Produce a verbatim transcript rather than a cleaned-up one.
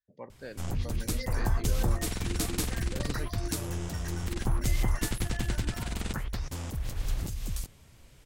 parte del mundo, a menos que digan, eso es